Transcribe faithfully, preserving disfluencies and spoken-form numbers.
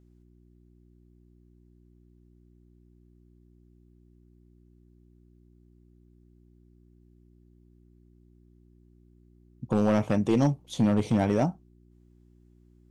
Como buen argentino, sin originalidad.